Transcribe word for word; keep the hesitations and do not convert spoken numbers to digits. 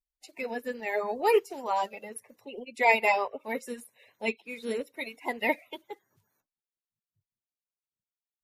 chicken was in there way too long and it's completely dried out versus like usually it's pretty tender.